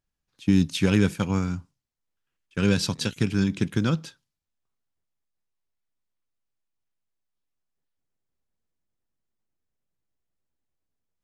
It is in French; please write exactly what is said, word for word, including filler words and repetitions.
Tu, tu arrives à faire, euh, tu arrives à sortir quelques, quelques notes?